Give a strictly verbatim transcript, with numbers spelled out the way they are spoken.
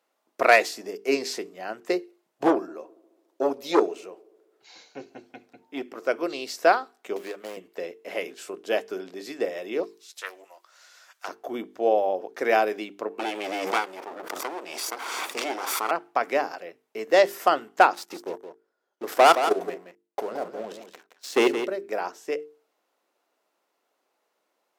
preside e insegnante, bullo, odioso. Il protagonista, che ovviamente è il soggetto del desiderio, c'è uno a cui può creare dei problemi, dei danni come protagonista, e lo farà pagare, ed è fantastico. Lo farà come? Con la musica, sempre grazie